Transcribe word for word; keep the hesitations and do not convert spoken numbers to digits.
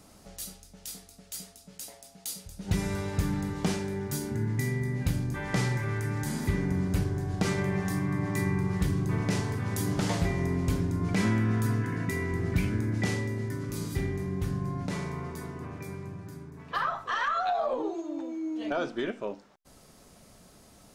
That was beautiful.